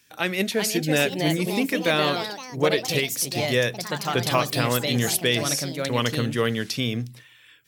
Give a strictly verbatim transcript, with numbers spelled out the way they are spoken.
I'm interested, I'm interested in that. When you think, think about, about what it takes to get the top, the top talent in your space to want to come join your team,